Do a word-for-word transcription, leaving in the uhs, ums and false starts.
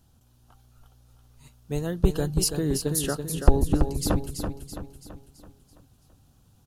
Menard began his career constructing pole buildings with